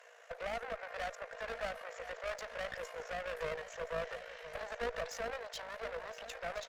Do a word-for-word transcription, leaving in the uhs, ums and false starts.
Glavnog gradskog trga koji se također prekrasno zove Venac slobode. Elizabeta Arsionović i Mirjana Mikić u današnjem